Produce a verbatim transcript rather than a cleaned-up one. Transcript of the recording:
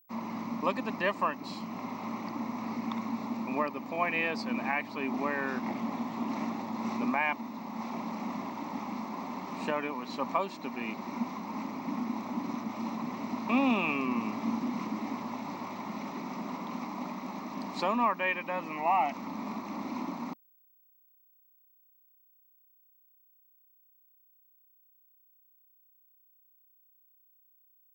Look at the difference from where the point is and actually where the map showed it was supposed to be. Hmm. Sonar data doesn't lie.